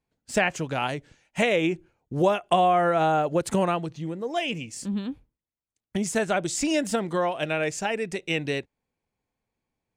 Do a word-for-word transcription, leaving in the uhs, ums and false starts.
Satchel guy, hey, what are uh, what's going on with you and the ladies? Mm-hmm. And he says, I was seeing some girl, and I decided to end it.